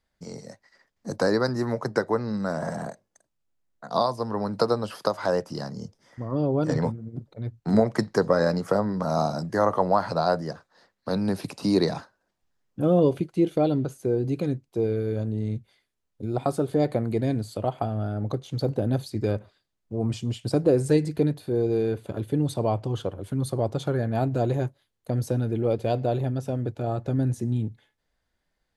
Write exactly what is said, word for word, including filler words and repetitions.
يعني تقريبا دي ممكن تكون آه، اعظم ريمونتادا انا شفتها في حياتي يعني. ما اه وانا يعني ممكن كان كانت ممكن تبقى يعني فاهم، آه، اديها رقم واحد عادي يعني، مع ان في كتير يعني. اه في كتير فعلا، بس دي كانت آه، يعني اللي حصل فيها كان جنان الصراحة. ما ما كنتش مصدق نفسي ده، ومش مش مصدق ازاي دي كانت في في ألفين وسبعتاشر. ألفين وسبعتاشر يعني عدى عليها كام سنة دلوقتي؟ عدى عليها مثلا بتاع ثماني سنين.